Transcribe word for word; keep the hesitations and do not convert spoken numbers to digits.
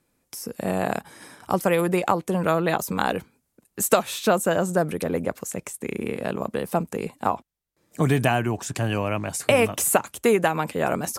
eh, allt vad det är. Och det är alltid den rörliga som är störst, så att säga. Alltså den brukar ligga på sextio eller vad blir det, femtio, ja. Och det är där du också kan göra mest skillnad? Exakt, det är där man kan göra mest